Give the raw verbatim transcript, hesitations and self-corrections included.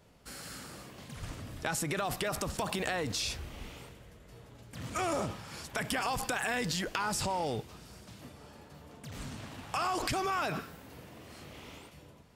That's it, get off, get off the fucking edge. Ugh! Get off the edge, you asshole. Oh, come on!